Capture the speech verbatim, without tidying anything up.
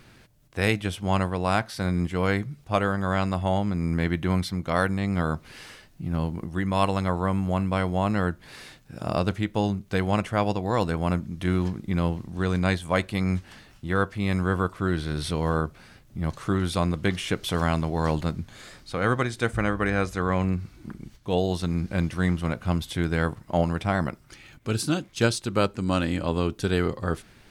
they just want to relax and enjoy puttering around the home and maybe doing some gardening or, you know, remodeling a room one by one. Or uh, other people, they want to travel the world. They want to do, you know, really nice Viking European river cruises or, you know, cruise on the big ships around the world. And so everybody's different. Everybody has their own goals and, and dreams when it comes to their own retirement. But it's not just about the money, although today our